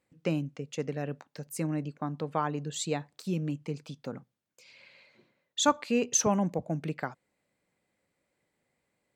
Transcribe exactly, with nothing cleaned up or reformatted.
emittente, cioè della reputazione di quanto valido sia chi emette il titolo. So che suona un po' complicato.